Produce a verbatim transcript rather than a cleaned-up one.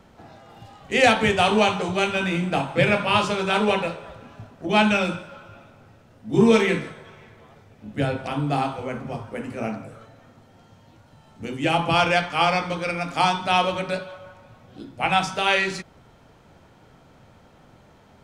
ඒ අපේ දරුවන්ට උගන්වන හින්දා පෙර පාසල දරුවන්ට උගන්වන ගුරුවරියට රුපියල් පන්දාහක වැටුපක් වැඩි කරන්න. මේ ව්‍යාපාරයක් ආරම්භ කරන කාන්තාවකට පනස් දාහේ